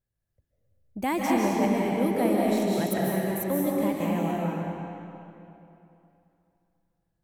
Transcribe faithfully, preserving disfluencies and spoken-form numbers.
Daji mai ganin dogayen bishiyu a tsakanin tsaunuka da yawa.